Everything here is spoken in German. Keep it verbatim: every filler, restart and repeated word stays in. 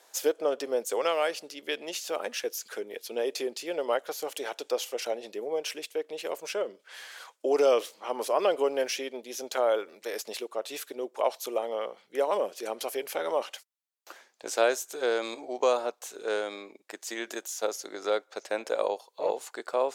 Es wird eine Dimension erreichen, die wir nicht so einschätzen können jetzt. Und eine A T and T und eine Microsoft, die hatte das wahrscheinlich in dem Moment schlichtweg nicht auf dem Schirm. Oder haben aus anderen Gründen entschieden, diesen Teil, der ist nicht lukrativ genug, braucht zu lange, wie auch immer. Sie haben es auf jeden Fall gemacht. Das heißt, ähm, Uber hat ähm, gezielt, jetzt hast du gesagt, Patente auch ja. aufgekauft.